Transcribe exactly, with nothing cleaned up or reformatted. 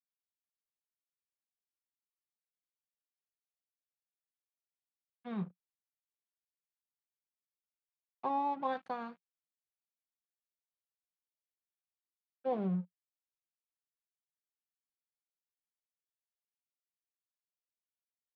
응. 어 맞아. 어.